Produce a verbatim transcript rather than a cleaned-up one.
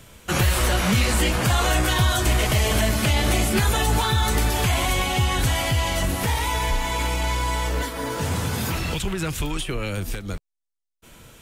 Music all around, L F M is number one. L F M. On trouve les infos sur L F M.